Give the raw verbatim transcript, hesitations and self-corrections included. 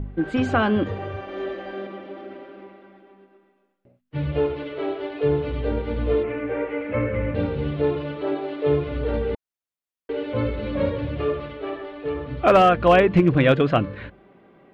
之身。Hello， 各位聽眾朋友早晨。